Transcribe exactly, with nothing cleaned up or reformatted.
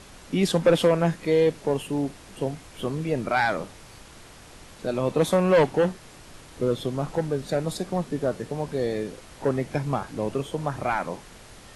Y son personas que por su son, son bien raros. O sea, los otros son locos, pero son más convencionales. No sé cómo explicarte, es como que conectas más. Los otros son más raros.